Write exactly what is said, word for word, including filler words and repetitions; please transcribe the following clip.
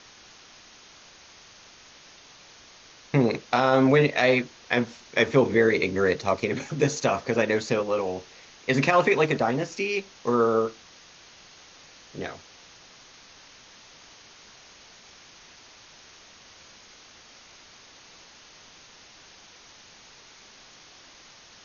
Hmm. Um, when I I'm, I feel very ignorant talking about this stuff because I know so little. Is a caliphate like a dynasty or no?